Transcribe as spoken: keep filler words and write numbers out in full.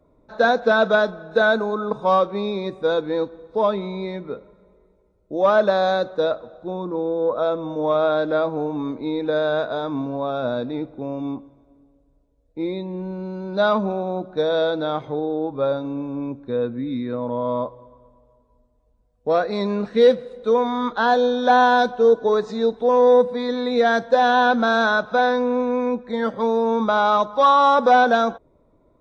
تتبدل الخبيث بالطيب ولا تأكلوا أموالهم إلى أموالكم إنه كان حوبا كبيرا وإن خفتم ألا تقسطوا في اليتامى فانكحوا ما طاب لكم